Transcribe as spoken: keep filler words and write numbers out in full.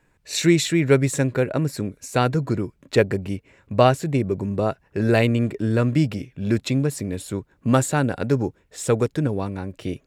ꯁ꯭ꯔꯤ ꯁ꯭ꯔꯤ ꯔꯕꯤ ꯁꯪꯀꯔ ꯑꯃꯁꯨꯡ ꯁꯥꯙꯨꯒꯨꯔꯨ ꯖꯒꯒꯤ ꯚꯥꯁꯨꯗꯦꯕꯒꯨꯝꯕ ꯂꯥꯏꯅꯤꯡ ꯂꯝꯕꯤꯒꯤ ꯂꯨꯆꯤꯡꯕꯁꯤꯡꯅꯁꯨ ꯃꯁꯥꯟꯅ ꯑꯗꯨꯕꯨ ꯁꯧꯒꯠꯇꯨꯅ ꯋꯥ ꯉꯥꯡꯈꯤ꯫